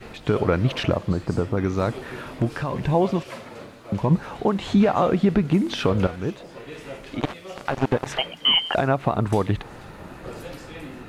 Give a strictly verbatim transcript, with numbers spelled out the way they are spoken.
oder nicht schlafen möchte, besser gesagt, wo tausende kommen. Und hier, hier beginnt es schon damit. Also da ist einer verantwortlich.